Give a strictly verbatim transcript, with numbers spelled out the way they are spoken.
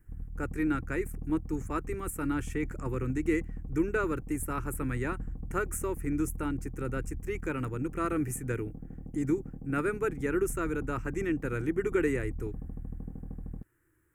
ಕತ್ರಿನಾ ಕೈಫ್ ಮತ್ತು ಫಾತಿಮಾ ಸನಾ ಶೇಖ್ ಅವರೊಂದಿಗೆ ದುಂಡಾವರ್ತಿ ಸಾಹಸಮಯ ಥಗ್ಸ್ ಆಫ್ ಹಿಂದೂಸ್ತಾನ್ ಚಿತ್ರದ ಚಿತ್ರೀಕರಣವನ್ನು ಪ್ರಾರಂಭಿಸಿದರು. ಇದು ನವೆಂಬರ್ ಎರಡು ಸಾವಿರದ ಹದಿನೆಂಟರಲ್ಲಿ ಬಿಡುಗಡೆಯಾಯಿತು.